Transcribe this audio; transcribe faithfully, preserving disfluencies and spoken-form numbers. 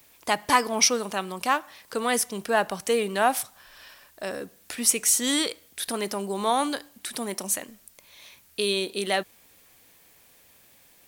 t'as pas grand-chose en termes d'encart, comment est-ce qu'on peut apporter une offre euh, plus sexy, tout en étant gourmande, tout en étant saine. Et, et là,